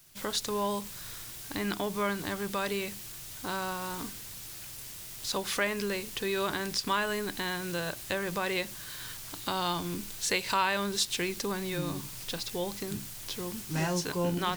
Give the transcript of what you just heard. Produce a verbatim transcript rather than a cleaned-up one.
First of all, in Auburn, everybody uh, so friendly to you and smiling, and uh, everybody um, say hi on the street when you mm. just walking through. Welcome. It's, uh, not